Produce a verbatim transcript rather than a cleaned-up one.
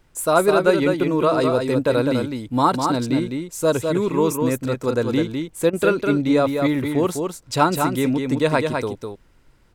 ಸಾವಿರದ ಎಂಟುನೂರ ಐವತ್ತೆಂಟರಲ್ಲಿ ಮಾರ್ಚ್ನಲ್ಲಿ ಸರ್ ಹ್ಯೂ ರೋಸ್ ನೇತೃತ್ವದಲ್ಲಿ ಸೆಂಟ್ರಲ್ ಇಂಡಿಯಾ ಫೀಲ್ಡ್ ಫೋರ್ಸ್ ಝಾನ್ಸಿಗೆ ಮುತ್ತಿಗೆ ಹಾಕಿತು.